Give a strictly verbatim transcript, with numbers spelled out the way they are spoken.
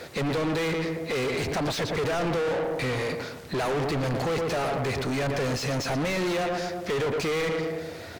en donde eh, estamos esperando eh, la última encuesta de estudiantes de enseñanza media, pero que